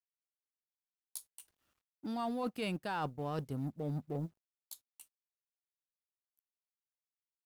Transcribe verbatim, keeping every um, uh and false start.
Nwa nwoke nke abụọ dị mkpụmkpụ.